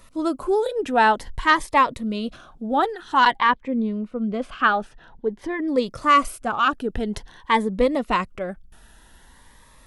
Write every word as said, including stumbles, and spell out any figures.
Will the cooling draught passed out to me one hot afternoon from this house would certainly class the occupant as a benefactor.